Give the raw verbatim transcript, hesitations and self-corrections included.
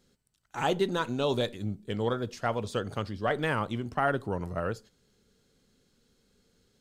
I did not know that in, in order to travel to certain countries right now, even prior to coronavirus,